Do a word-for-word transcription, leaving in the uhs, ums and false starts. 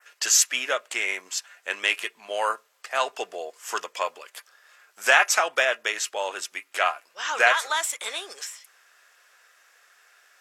to speed up games and make it more palpable for the public. That's how bad baseball has got. Wow, That's, not less innings.